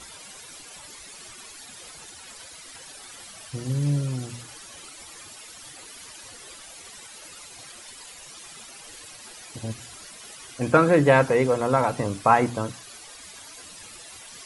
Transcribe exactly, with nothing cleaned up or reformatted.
Mm, entonces ya te digo, no lo hagas en Python.